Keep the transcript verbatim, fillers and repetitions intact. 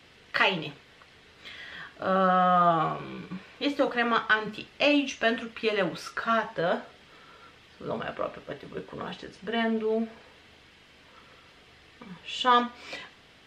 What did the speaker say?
Caine. Este o cremă anti-age pentru piele uscată. Să dau mai aproape, poate voi cunoașteți brandul. Așa.